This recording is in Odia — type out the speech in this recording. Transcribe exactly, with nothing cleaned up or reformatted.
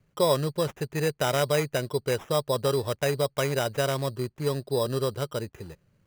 ଙ୍କ ଅନୁପସ୍ଥିତିରେ ତାରାବାଈ ତାଙ୍କୁ ପେଶୱା ପଦରୁ ହଟାଇବା ପାଇଁ ରାଜାରାମ ଦ୍ୱିତୀୟଙ୍କୁ ଅନୁରୋଧ କରିଥିଲେ।